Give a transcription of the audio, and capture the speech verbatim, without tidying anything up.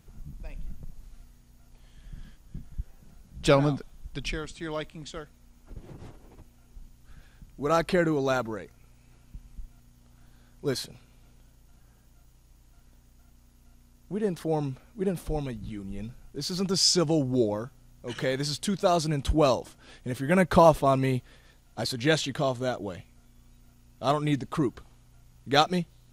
Thank you. Gentlemen, now, the chair is to your liking, sir? Would I care to elaborate? Listen. We didn't form we didn't form a union. This isn't the Civil War, okay? This is two thousand twelve. And if you're going to cough on me, I suggest you cough that way. I don't need the croup. You got me?